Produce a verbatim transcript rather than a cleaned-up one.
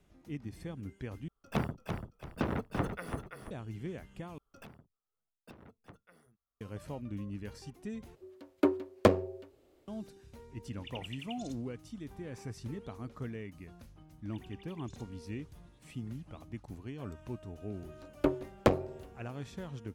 et des fermes perdues arrivées à Karl. Les réformes de l'université. Est-il encore vivant ou a-t-il été assassiné par un collègue? L'enquêteur improvisé finit par découvrir le poteau rose. À la recherche de